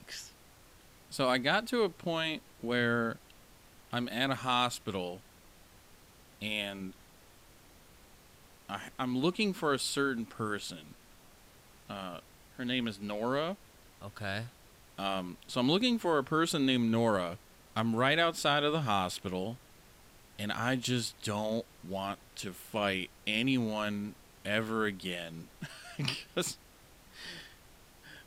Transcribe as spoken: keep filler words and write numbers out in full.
So I got to a point where I'm at a hospital and I, I'm looking for a certain person. Uh, her name is Nora. Okay. Um, so I'm looking for a person named Nora. I'm right outside of the hospital, and I just don't want to fight anyone ever again. Because